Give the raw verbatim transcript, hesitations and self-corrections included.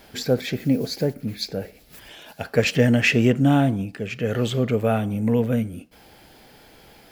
Vstat všechny ostatní vztahy a každé naše jednání, každé rozhodování, mluvení